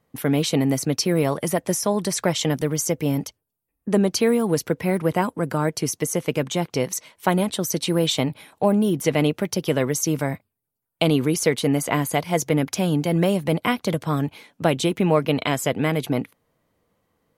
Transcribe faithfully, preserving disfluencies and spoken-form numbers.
Information in this material is at the sole discretion of the recipient. The material was prepared without regard to specific objectives, financial situation, or needs of any particular receiver. Any research in this asset has been obtained and may have been acted upon by J P Morgan Asset Management